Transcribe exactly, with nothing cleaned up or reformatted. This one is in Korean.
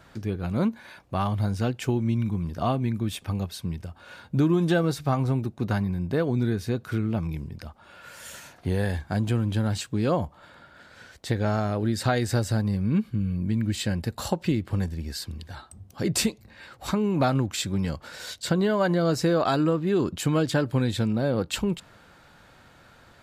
돼가는 마흔한 살 조민구입니다. 아, 민구 씨 반갑습니다. 누룽지 하면서 방송 듣고 다니는데 오늘에서야 글을 남깁니다. 예, 안전운전 하시고요. 제가 우리 사이사사님 음, 민구 씨한테 커피 보내드리겠습니다. 화이팅! 황만욱 씨군요. 천희영 안녕하세요. I love you. 주말 잘 보내셨나요? 청